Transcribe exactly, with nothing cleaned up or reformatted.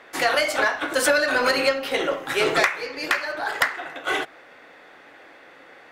कर रहे थे ना तो सबसे पहले मेमोरी गेम खेल लो, गेम का गेम भी हो जाता।